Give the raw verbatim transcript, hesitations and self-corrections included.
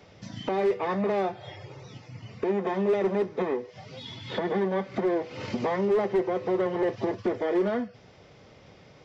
তাই আমরা এই বাংলার মধ্যে শুধুমাত্র বাংলাকে বাধ্যতামূলক করতে পারি না,